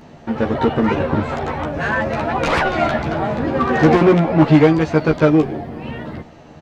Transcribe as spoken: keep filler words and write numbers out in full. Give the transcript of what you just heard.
Topan Veracruz. Yo tengo un Mujiganga está tratado